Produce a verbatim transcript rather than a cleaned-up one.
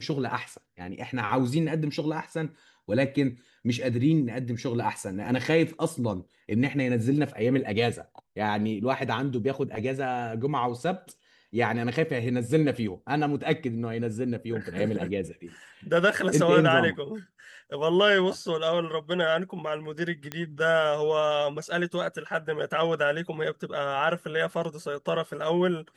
شغل احسن. يعني احنا عاوزين نقدم شغل احسن ولكن مش قادرين نقدم شغل احسن. انا خايف اصلا ان احنا ينزلنا في ايام الاجازه، يعني الواحد عنده بياخد اجازه جمعه وسبت، يعني انا خايف هينزلنا فيهم. انا متاكد انه هينزلنا فيهم في الايام الاجازه دي. ده دخل انت ايه سواد نظامك؟ عليكم. والله بصوا، الأول ربنا يعينكم مع المدير الجديد ده. هو مسألة وقت لحد ما يتعود عليكم، هي بتبقى عارف اللي هي فرض سيطرة في الأول.